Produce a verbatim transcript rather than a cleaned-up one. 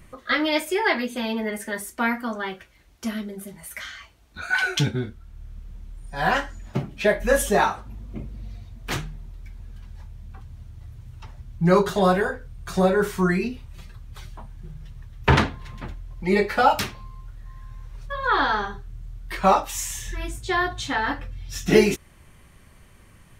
I'm going to seal everything and then it's going to sparkle like diamonds in the sky. Huh? Check this out. No clutter, clutter free. Need a cup? Ah. Cups. Nice job, Chuck. Stay